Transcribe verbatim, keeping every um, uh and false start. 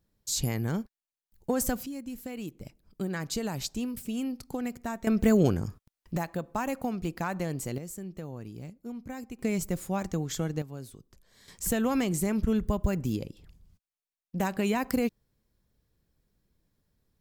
scenă o să fie diferite, în același timp fiind conectate împreună. Dacă pare complicat de înțeles în teorie, în practică este foarte ușor de văzut. Să luăm exemplul păpădiei. Dacă ea crește